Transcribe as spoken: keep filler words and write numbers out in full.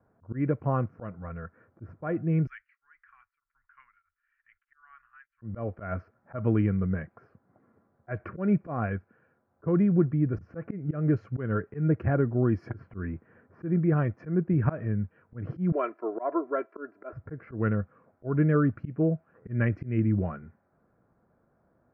agreed-upon frontrunner, despite names like Troy Kotsur from Coda and Kieran Hines from Belfast heavily in the mix. At twenty-five, Cody would be the second youngest winner in the category's history, sitting behind Timothy Hutton when he won for Robert Redford's Best Picture winner, Ordinary People, in nineteen eighty-one.